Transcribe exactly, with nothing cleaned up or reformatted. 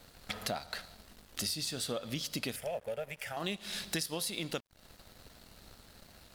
Tag. Das ist ja so eine wichtige Frage, oder? Wie kann ich das, was ich in der